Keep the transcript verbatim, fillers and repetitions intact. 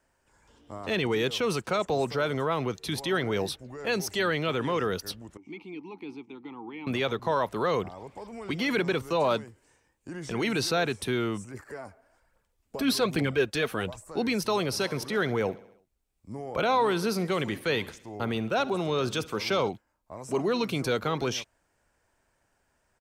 Anyway, it shows a couple driving around with two steering wheels and scaring other motorists, making it look as if they're going to ram the other car off the road. We gave it a bit of thought, and we've decided to do something a bit different. We'll be installing a second steering wheel. But ours isn't going to be fake. I mean, that one was just for show. What we're looking to accomplish